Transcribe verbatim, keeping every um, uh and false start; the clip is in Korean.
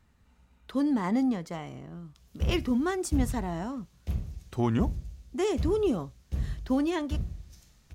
돈 많은 여자예요. 매일 돈 만지며 살아요. 돈이요? 네, 돈이요. 돈이 한 게